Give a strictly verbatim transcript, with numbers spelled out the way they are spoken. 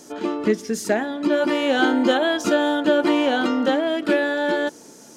It's the sound of the under, sound of the underground.